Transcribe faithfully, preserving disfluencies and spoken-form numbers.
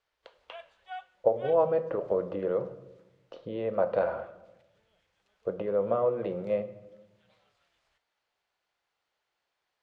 Obwo me tuko odilo tye matar, odilo ma olinge.